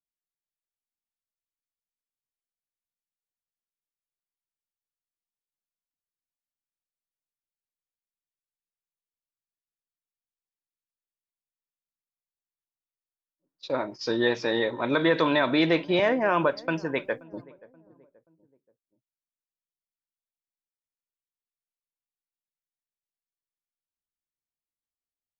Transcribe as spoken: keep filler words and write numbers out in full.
अच्छा, सही है सही है। मतलब ये तुमने अभी देखी है या बचपन से देख रखी है?